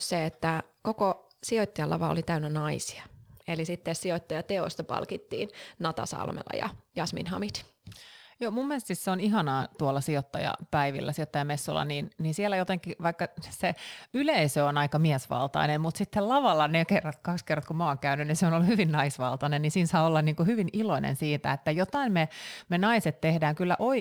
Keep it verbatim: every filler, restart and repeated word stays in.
se, että koko sijoittajan lava oli täynnä naisia. Eli sitten sijoittajateosta palkittiin Nata Salmela ja Jasmin Hamid. Joo, mun mielestä siis se on ihanaa tuolla sijoittajapäivillä, sijoittajamessulla, niin, niin siellä jotenkin, vaikka se yleisö on aika miesvaltainen, mutta sitten lavalla ne kerrat, kaksi kerrat kun mä oon käynyt, niin se on ollut hyvin naisvaltainen, niin siinä saa olla niin kuin hyvin iloinen siitä, että jotain me, me naiset tehdään kyllä